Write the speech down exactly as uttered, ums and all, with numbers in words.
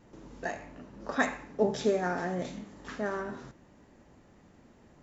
like quite okay ah like that ya